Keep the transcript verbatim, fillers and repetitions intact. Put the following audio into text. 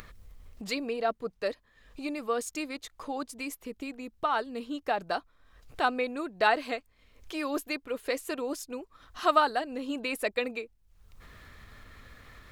ਜੇ ਮੇਰਾ ਪੁੱਤਰ ਯੂਨੀਵਰਸਿਟੀ ਵਿੱਚ ਖੋਜ ਦੀ ਸਥਿਤੀ ਦੀ ਭਾਲ ਨਹੀਂ ਕਰਦਾ, ਤਾਂ ਮੈਨੂੰ ਡਰ ਹੈ ਕੀ ਉਸ ਦੇ ਪ੍ਰੋਫੈਸਰ ਉਸ ਨੂੰ ਹਵਾਲਾ ਨਹੀਂ ਦੇ ਸਕਣਗੇ।